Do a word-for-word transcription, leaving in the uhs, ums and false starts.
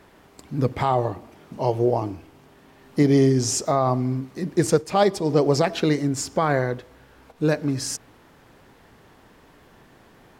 The Power of One. It is, um, it, it's a title that was actually inspired, let me see.